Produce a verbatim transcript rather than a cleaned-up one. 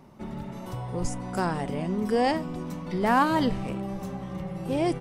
उसका रंग लाल है। यह